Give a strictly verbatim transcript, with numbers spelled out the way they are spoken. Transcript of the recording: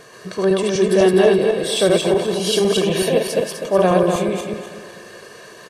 Pourrais-tu jeter un œil sur la composition que j'ai faite pour la revue ?